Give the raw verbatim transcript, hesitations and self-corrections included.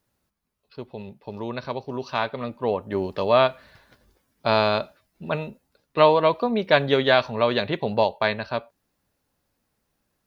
คือผมผมรู้นะครับว่าคุณลูกค้ากำลังโกรธอยู่แต่ว่าเอ่อมันเราเราก็มีการเยียวยาของเราอย่างที่ผมบอกไปนะครับ